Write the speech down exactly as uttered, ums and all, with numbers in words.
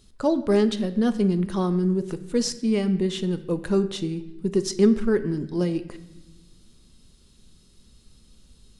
Cold Branch had nothing in common with the frisky ambition of Okochi with its impertinent lake.